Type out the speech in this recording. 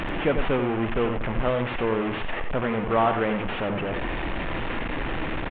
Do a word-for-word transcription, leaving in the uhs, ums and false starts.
Each episode will be filled with compelling stories covering a broad range of subjects.